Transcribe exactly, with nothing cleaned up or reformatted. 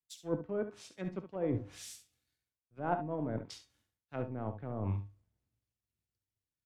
were put into place, that moment has now come.